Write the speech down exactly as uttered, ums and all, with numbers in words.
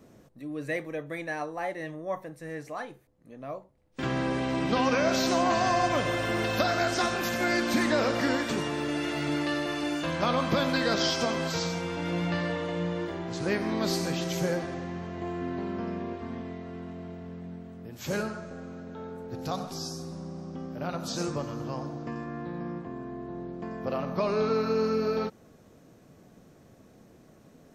You was able to bring that light and warmth into his life, you know? Når det stormen, der er sanftmütiger Güte, ein unbändiger Stolz. Das Leben ist nicht fair. Den Film getanzt in einem silbernen Raum, mit einem Gold.